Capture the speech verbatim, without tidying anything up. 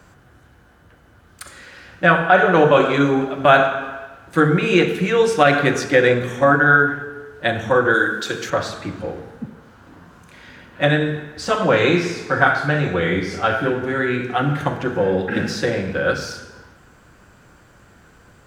Now, I don't know about you, but for me, it feels like it's getting harder and harder to trust people. And in some ways, perhaps many ways, I feel very uncomfortable in saying this.